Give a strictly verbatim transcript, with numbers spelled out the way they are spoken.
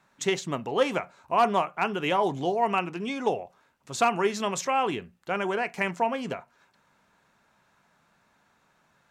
Testament believer. I'm not under the old law, I'm under the new law. For some reason I'm Australian. Don't know where that came from either.